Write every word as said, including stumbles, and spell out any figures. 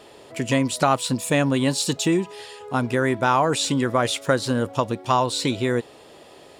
Doctor James Dobson Family Institute. I'm Gary Bauer, Senior Vice President of Public Policy here at